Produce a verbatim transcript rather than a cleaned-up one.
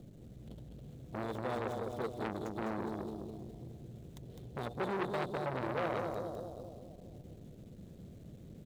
And as well as the fit in between. Now putting it back on the wall,